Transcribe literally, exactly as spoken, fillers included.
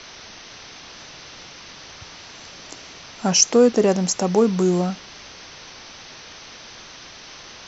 а что это рядом с тобой было